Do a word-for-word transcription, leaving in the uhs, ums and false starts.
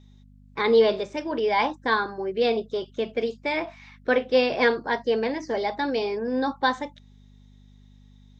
A nivel de seguridad estaba muy bien y qué, qué triste, porque em, aquí en Venezuela también nos pasa